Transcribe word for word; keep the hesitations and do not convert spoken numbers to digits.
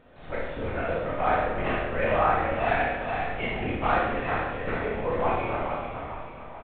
To another provider, we have to realize that if we find it happen, if we're walking on